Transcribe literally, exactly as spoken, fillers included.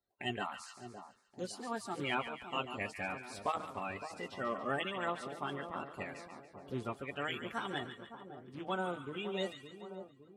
and us. Listen to us on the Apple Podcast app, Spotify, Stitcher, or anywhere else you find your podcast. Please don't forget to rate and comment. If you want to agree with